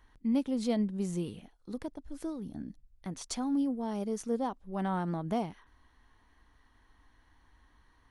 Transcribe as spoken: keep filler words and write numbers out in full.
Negligent vizier, look at the pavilion, and tell me why it is lit up when I am not there.